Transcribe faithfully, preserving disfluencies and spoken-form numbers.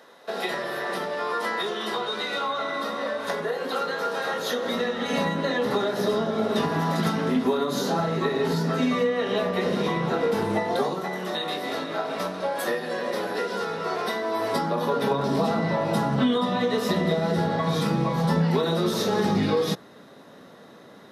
Dentro del pecho pide bien del corazón, y Buenos Aires, tierra querida, donde mi vida terminaré. Bajo tu amparo no hay desengaños, Buenos Aires.